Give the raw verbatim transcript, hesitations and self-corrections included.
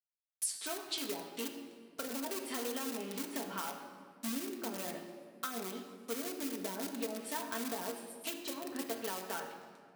स्ट्रोकची व्याप्ती, प्रभावित झालेला मेंदूचा भाग, न्यूकरण आणि रोगनिदान यांचा अंदाज हे चार घटक लावतात.